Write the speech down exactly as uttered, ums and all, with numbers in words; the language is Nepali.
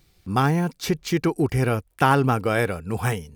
माया छिट्छिटो उठेर तालमा गएर नुहाइन्।